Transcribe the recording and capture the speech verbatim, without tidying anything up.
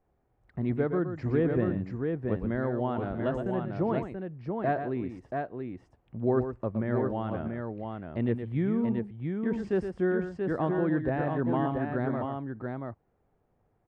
and you've, you've ever, ever driven, driven, driven with marijuana, marijuana, less than a joint, less than a joint at, at least, at least, worth of marijuana. Of marijuana. And, and if you, and if you, your sister, your, sister, your uncle, your dad, your, your mom, your, dad, grandma, your mom, your grandma,